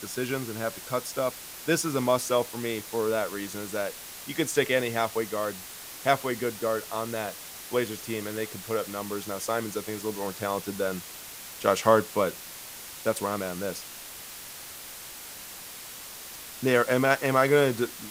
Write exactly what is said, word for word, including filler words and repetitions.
decisions and have to cut stuff. This is a must sell for me for that reason, is that you can stick any halfway guard, halfway good guard on that Blazers team, and they can put up numbers. Now, Simons, I think, is a little bit more talented than Josh Hart, but that's where I'm at on this. There, am I am I going to